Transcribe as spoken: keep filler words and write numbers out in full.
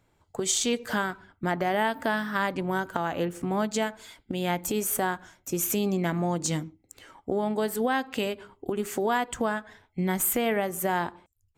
kushika madaraka hadi mwaka wa elfu moja mia tisa tisini na moja. Uongozi wake ulifuatwa na sera za